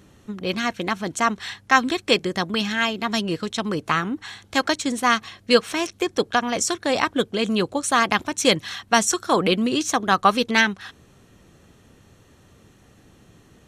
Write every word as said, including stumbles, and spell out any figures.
đến hai phẩy năm phần trăm, cao nhất kể từ tháng mười hai năm hai nghìn không trăm mười tám. Theo các chuyên gia, việc Fed tiếp tục tăng lãi suất gây áp lực lên nhiều quốc gia đang phát triển và xuất khẩu đến Mỹ, trong đó có Việt Nam.